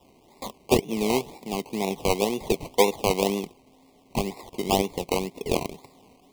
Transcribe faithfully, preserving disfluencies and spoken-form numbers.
thirteen May nineteen ninety-seven, six oh seven, M ninety-seven, zero.